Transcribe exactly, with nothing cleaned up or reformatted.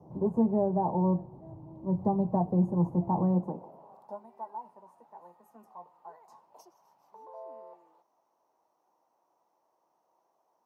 It's like a, that old, like, don't make that face, it'll stick that way. It's like, don't make that life, it'll stick that way. This one's called art.